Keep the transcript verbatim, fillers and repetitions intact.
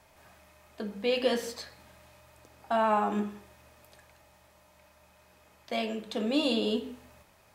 the biggest um, thing to me